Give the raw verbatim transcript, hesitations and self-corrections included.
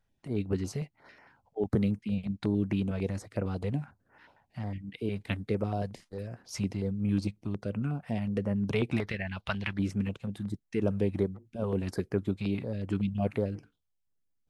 तो एक बजे से ओपनिंग थीम तो डीन वगैरह से करवा देना। एंड एक घंटे बाद अ, सीधे म्यूजिक पे उतरना, एंड देन ब्रेक लेते रहना पंद्रह बीस मिनट के, मतलब जितने लंबे ग्रेप वो ले सकते हो, क्योंकि अ, जो भी नॉट